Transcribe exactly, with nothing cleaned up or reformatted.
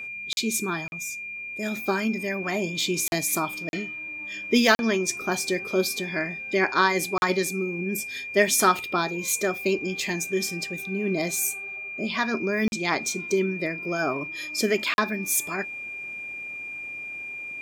She smiles. They'll find their way, she says softly. The younglings cluster close to her, their eyes wide as moons, their soft bodies still faintly translucent with newness. They haven't learned yet to dim their glow, so the cavern sparkles.